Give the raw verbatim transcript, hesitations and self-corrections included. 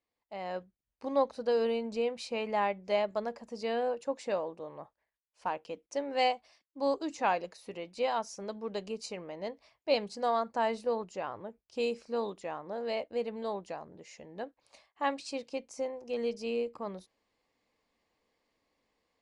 Eee, Bu noktada öğreneceğim şeylerde bana katacağı çok şey olduğunu fark ettim ve bu üç aylık süreci aslında burada geçirmenin benim için avantajlı olacağını, keyifli olacağını ve verimli olacağını düşündüm. Hem şirketin geleceği konusunda